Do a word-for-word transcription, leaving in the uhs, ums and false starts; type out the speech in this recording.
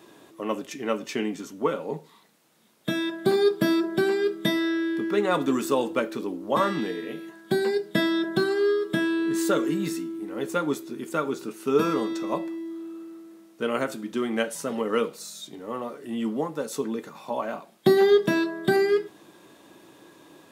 on other, in other tunings as well. But being able to resolve back to the one there is so easy. You know, if that was the, if that was the third on top, then I'd have to be doing that somewhere else. You know, and, I, and you want that sort of lick high up.